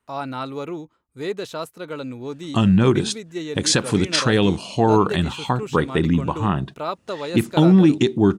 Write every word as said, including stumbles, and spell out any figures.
ಆ ನಾಲ್ವರೂ ವೇದಶಾಸ್ತ್ರಗಳನ್ನು ಓದಿ unnoticed, except for the trail of horror and heartbreak they leave behind. If only it were